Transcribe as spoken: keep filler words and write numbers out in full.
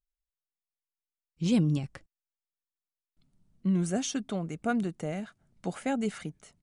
Ziemniak. Nous achetons des pommes de terre pour faire des frites.